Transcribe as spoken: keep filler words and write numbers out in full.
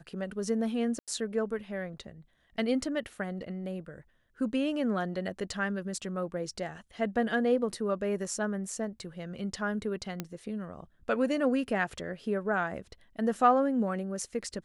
The document was in the hands of Sir Gilbert Harrington, an intimate friend and neighbour, who, being in London at the time of Mister Mowbray's death, had been unable to obey the summons sent to him in time to attend the funeral. But within a week after, he arrived, and the following morning was fixed upon